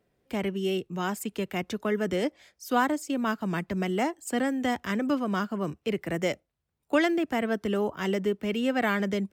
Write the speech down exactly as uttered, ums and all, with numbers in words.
கருவியை வாசிக்க கற்றுக்கொள்வது சுவாரஸ்யமாக மட்டுமல்ல, சிறந்த அனுபவமாகவும் இருக்கிறது. குழந்தை பருவத்திலோ அல்லது பெரியவரானதன்